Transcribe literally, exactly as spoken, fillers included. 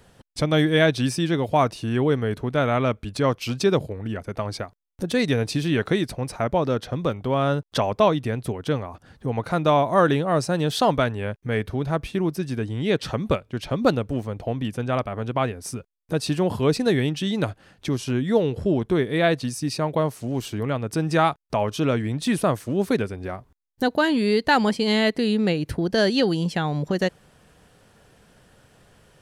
相当于 A I G C 这个话题为美图带来了比较直接的红利啊，在当下。那这一点呢，其实也可以从财报的成本端找到一点佐证啊。就我们看到二零二三年上半年，美图它披露自己的营业成本，就成本的部分同比增加了 百分之八点四。那其中核心的原因之一呢，就是用户对 A I G C 相关服务使用量的增加，导致了云计算服务费的增加。那关于大模型 A I 对于美图的业务影响，我们会在